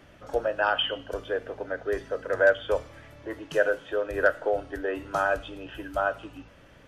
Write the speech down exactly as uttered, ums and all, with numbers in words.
Come nasce un progetto come questo? Attraverso le dichiarazioni, i racconti, le immagini, i filmati di